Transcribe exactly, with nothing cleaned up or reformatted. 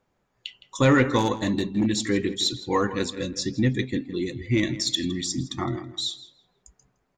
Clerical and administrative support has been significantly enhanced in recent times.